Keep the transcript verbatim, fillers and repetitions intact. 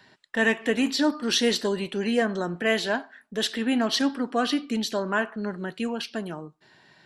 Caracteritza el procés d'auditoria en l'empresa descrivint el seu propòsit dins del marc normatiu espanyol.